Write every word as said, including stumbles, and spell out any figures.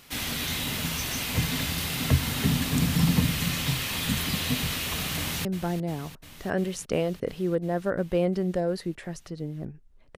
Him by now to understand that he would never abandon those who trusted in him.